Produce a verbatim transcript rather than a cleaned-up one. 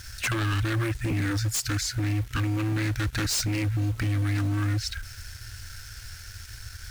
Sure that everything has its destiny, but one day that destiny will be realized.